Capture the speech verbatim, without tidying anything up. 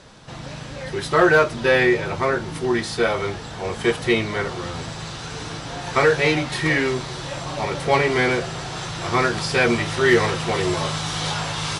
So we started out today at one hundred forty-seven on a fifteen minute run, one hundred eighty-two on a twenty minute, one hundred seventy-three on a twenty minute.